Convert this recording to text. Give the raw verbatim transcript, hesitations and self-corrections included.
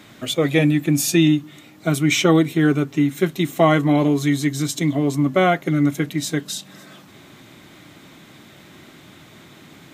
So again, you can see as we show it here that the fifty-five models use existing holes in the back, and then the fifty-six